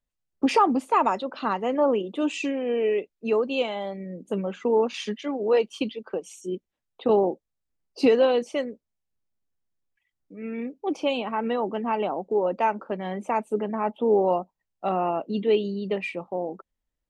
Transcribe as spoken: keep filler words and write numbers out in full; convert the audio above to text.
不上不下吧，就卡在那里，就是有点怎么说，食之无味，弃之可惜，就觉得现嗯，目前也还没有跟他聊过，但可能下次跟他做呃一对一的时候。